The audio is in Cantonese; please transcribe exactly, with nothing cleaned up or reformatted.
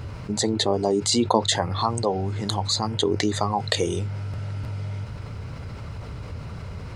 正在荔枝角長坑道勸學生早啲返屋企